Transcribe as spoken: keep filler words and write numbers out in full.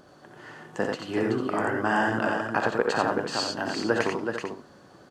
that you are a man of adequate talents and little, little